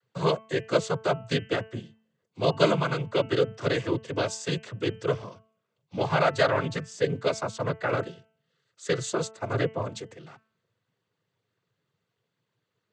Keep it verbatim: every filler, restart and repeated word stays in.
ଏକ ଶତାବ୍ଦୀ ବ୍ୟାପୀ ମୋଗଲମାନଙ୍କ ବିରୁଦ୍ଧରେ ହେଉଥିବା ଶିଖ ବିଦ୍ରୋହ ମହାରାଜା ରଣଜିତ ସିଂଙ୍କ ଶାସନ କାଳରେ ଶୀର୍ଷ ସ୍ଥାନରେ ପହଞ୍ଚିଥିଲା।